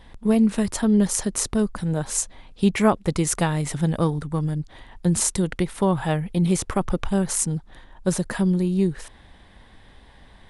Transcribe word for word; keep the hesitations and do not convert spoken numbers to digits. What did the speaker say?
When Vertumnus had spoken thus, he dropped the disguise of an old woman, and stood before her in his proper person, as a comely youth.